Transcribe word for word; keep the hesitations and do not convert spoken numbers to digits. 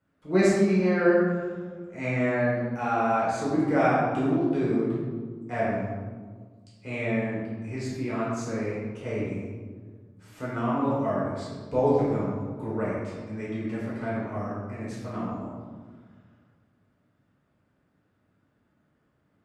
whiskey here, and uh, so we've got dual dude Evan and his fiance Katie, phenomenal artists, both of them great, and they do different kind of art, and it's phenomenal.